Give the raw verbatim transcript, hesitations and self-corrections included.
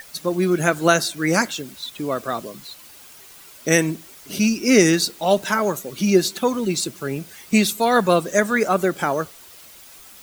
but we would have less reactions to our problems. And he is all-powerful. He is totally supreme. He is far above every other power.